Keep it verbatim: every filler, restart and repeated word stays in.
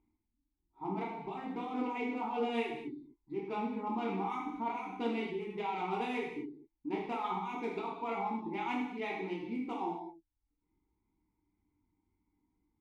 हमरा बड़ डर लाग रहल है जे कहीं हमर मांग खराब तो नहीं भेल जा रहा है, नहीं तो अहाँ के गप पर हम ध्यान किया नहीं दी तो